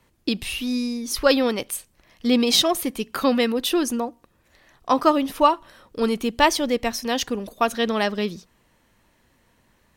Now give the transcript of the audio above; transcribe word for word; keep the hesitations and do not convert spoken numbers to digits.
Et puis, soyons honnêtes, les méchants c'était quand même autre chose, non ? Encore une fois, on n'était pas sur des personnages que l'on croiserait dans la vraie vie.